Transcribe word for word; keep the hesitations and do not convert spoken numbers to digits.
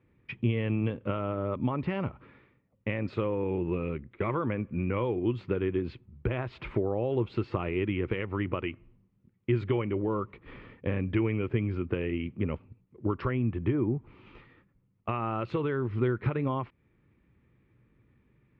in uh, Montana. And so the government knows that it is best for all of society if everybody is going to work and doing the things that they, you know, were trained to do. Uh, so they're they're cutting off